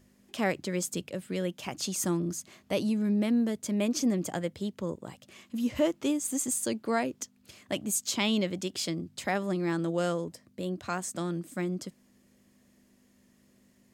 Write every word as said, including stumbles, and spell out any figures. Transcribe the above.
characteristic of really catchy songs that you remember to mention them to other people. Like, have you heard this? This is so great. Like this chain of addiction travelling around the world, being passed on friend to